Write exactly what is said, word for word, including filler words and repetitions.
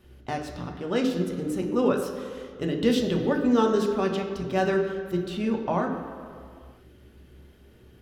ex-populations in Saint Louis. In addition to working on this project together, the two are